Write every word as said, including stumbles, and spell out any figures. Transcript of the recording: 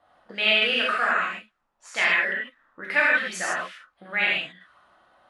The man gave a cry, staggered, recovered himself, and ran.